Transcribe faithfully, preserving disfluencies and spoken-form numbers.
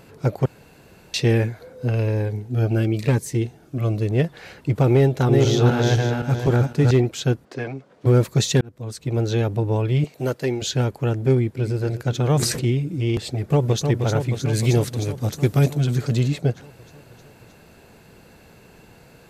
Akurat się byłem na emigracji w Londynie i pamiętam, że akurat tydzień przed tym byłem w kościele polskim Andrzeja Boboli. Na tej mszy akurat był i prezydent Kaczorowski i właśnie proboszcz tej parafii, który zginął w tym wypadku. I pamiętam, że wychodziliśmy